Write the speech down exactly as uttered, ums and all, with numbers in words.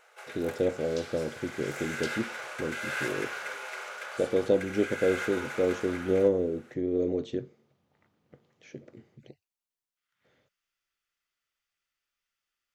Ces intérêts, il faut vraiment faire un truc euh, qualitatif, même s'il faut euh, certains temps budget pour faire les choses, faire les choses bien euh, que à moitié. Je sais pas.